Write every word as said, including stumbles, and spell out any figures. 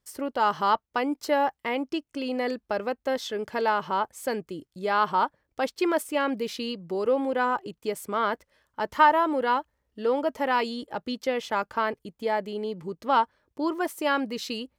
विस्तृताः पञ्च एण्टीक्लिनल् पर्वतशृङ्खलाः सन्ति, याः पश्चिमस्यां दिशि बोरोमुरा इत्यस्मात् अथारामुरा, लोङ्गथराई अपि च शाखान इत्यादीनि भूत्वा पूर्वस्यां दिशि